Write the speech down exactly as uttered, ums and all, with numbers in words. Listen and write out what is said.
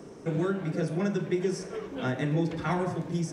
work because one of the biggest uh, and most powerful pieces